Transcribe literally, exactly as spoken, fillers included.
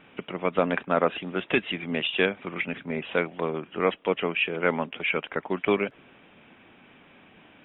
przeprowadzanych naraz inwestycji w mieście, w różnych miejscach, bo rozpoczął się remont ośrodka kultury.